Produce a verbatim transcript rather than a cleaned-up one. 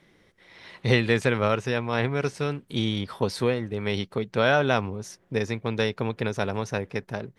El de El Salvador se llama Emerson y Josué, el de México, y todavía hablamos. De vez en cuando ahí como que nos hablamos a ver qué tal.